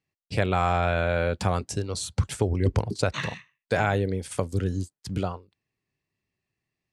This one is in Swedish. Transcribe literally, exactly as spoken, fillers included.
hela Tarantinos portfolio på något sätt då. Det är ju min favorit bland